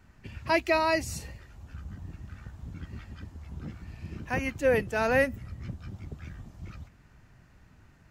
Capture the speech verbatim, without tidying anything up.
Hi guys, how you doing, darling?